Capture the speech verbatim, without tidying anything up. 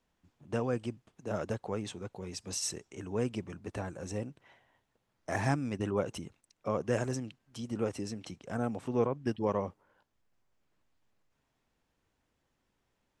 ده واجب، ده ده كويس وده كويس، بس الواجب بتاع الاذان اهم دلوقتي. اه ده لازم، دي دلوقتي لازم تيجي، انا المفروض اردد وراه.